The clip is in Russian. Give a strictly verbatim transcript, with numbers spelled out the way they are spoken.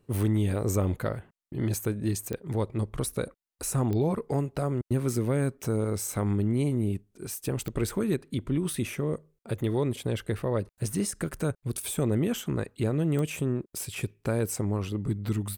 вне замка, место действия. Вот, но просто сам лор, он там не вызывает э, сомнений с тем, что происходит, и плюс еще от него начинаешь кайфовать. А здесь как-то вот все намешано, и оно не очень сочетается, может быть, друг с